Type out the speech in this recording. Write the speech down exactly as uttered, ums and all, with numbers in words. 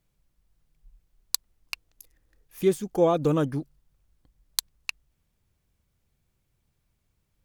Fiesu koa dona ju.